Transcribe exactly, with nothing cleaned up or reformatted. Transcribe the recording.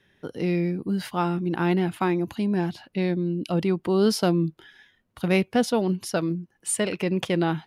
øh, ud fra mine egne erfaringer primært. Øhm, og det er jo både som privatperson, som selv genkender